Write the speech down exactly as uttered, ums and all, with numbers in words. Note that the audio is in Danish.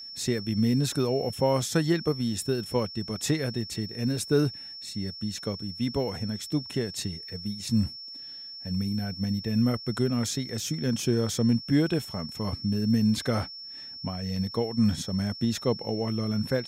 Ser vi mennesket over for os, så hjælper vi i stedet for at deportere det til et andet sted, siger biskop i Viborg Henrik Stubkjær til Avisen. Han mener, at man i Danmark begynder at se asylansøgere som en byrde frem for medmennesker. Marianne Gaarden, som er biskop over Lolland-Falster,